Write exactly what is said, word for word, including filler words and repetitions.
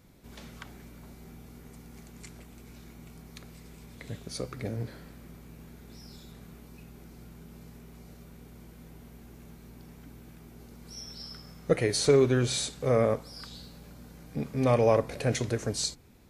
Connect this up again. Okay, so there's uh, not a lot of potential difference